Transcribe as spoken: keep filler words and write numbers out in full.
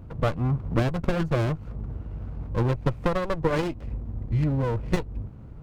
the button while the car is off, or with the foot on the brake, you will hit